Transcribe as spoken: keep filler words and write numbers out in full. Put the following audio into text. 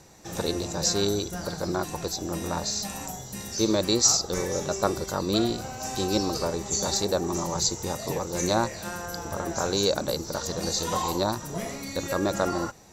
terindikasi terkena COVID sembilan belas. Tim medis eh, datang ke kami ingin mengklarifikasi dan mengawasi pihak keluarganya, barangkali ada interaksi dan lain sebagainya, dan kami akan